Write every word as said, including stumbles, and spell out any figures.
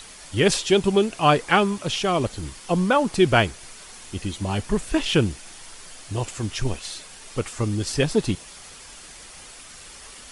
Yes, gentlemen, I am a charlatan, a mountebank. It is my profession, not from choice, but from necessity.